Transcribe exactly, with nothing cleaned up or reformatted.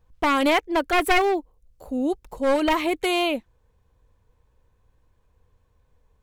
पाण्यात नका जाऊ. खूप खोल आहे ते.